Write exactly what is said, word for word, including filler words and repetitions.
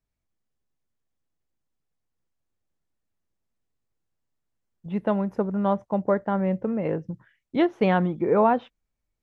Dita muito sobre o nosso comportamento mesmo. E assim, amiga, eu acho.